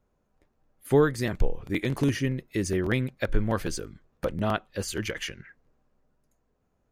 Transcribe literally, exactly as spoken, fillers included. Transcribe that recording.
For example, the inclusion is a ring epimorphism, but not S surjection.